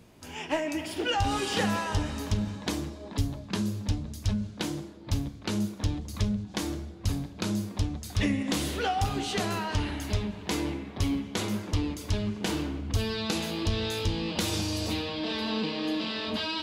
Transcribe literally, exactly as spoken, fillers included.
An explosion! An explosion!